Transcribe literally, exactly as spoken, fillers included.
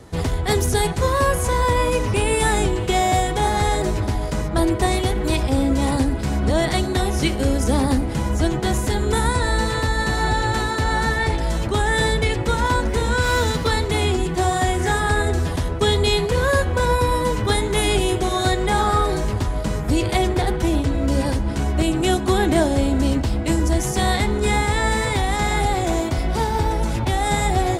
Em sẽ có say khi anh kề bên, bàn tay lướt nhẹ nhàng, lời anh nói dịu dàng, rằng ta sẽ mãi quên đi quá khứ, quên đi thời gian, quên đi nước mắt, quên đi buồn đau. Vì em đã tìm được tình yêu của đời mình, đừng rời xa em nhé. Yeah, yeah.